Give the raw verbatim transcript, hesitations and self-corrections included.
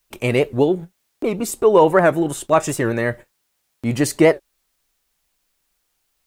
and it will maybe spill over, have little splotches here and there. You just get